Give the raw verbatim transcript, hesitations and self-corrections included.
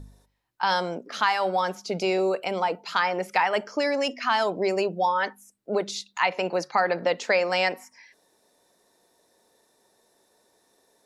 um, Kyle wants to do in like Pie in the Sky. Like clearly Kyle really wants, which I think was part of the Trey Lance